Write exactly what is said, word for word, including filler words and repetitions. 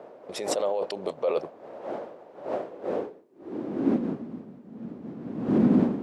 خمسين سنة هو توب في بلده.